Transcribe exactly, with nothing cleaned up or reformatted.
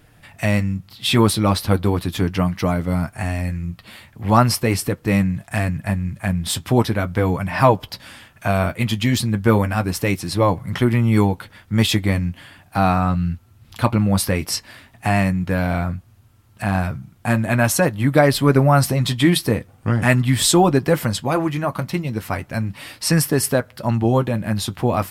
And she also lost her daughter to a drunk driver. And once they stepped in and, and, and supported our bill and helped uh, introducing the bill in other states as well, including New York, Michigan, um, a couple more states. And, uh, uh, and, and I said, you guys were the ones that introduced it. Right. And you saw the difference. Why would you not continue the fight? And since they stepped on board and, and support